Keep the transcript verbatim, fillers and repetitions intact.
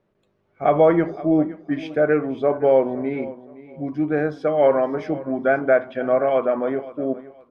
هوای خوب، بیشتر روزا بارونی، وجود حس آرامش و بودن در کنار آدمای خوب